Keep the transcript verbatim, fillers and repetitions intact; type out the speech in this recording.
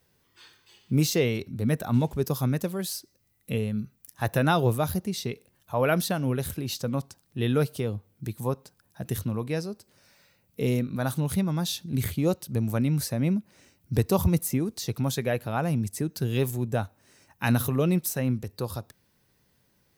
מי שבאמת עמוק בתוך המטאברס, הטענה הרווחת היא שהעולם שלנו הולך להשתנות ללא היכר בעקבות הטכנולוגיה הזאת, ואנחנו הולכים ממש לחיות במובנים מסוימים בתוך מציאות שכמו שגיא קרא לה, היא מציאות רבודה. אנחנו לא נמצאים בתוך